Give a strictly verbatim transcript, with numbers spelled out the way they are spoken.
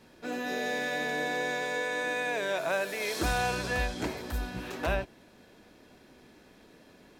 علی مرد